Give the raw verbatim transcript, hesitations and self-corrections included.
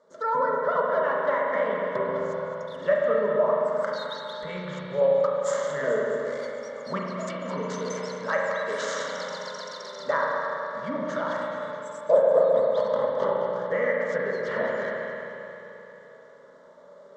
Throwing coconuts at me! Little ones, pigs walk slowly, with dignity like this. Now, you try. Oh, excellent.